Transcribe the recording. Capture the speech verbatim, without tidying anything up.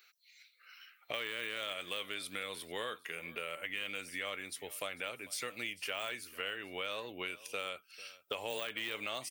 Oh yeah, yeah. I love Ismail's work, and uh, again, as the audience will find out, it certainly jives very well with uh, the whole idea of Gnosticism.